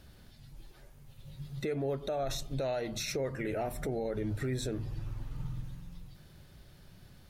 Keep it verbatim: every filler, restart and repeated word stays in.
Demotas died shortly afterward in prison.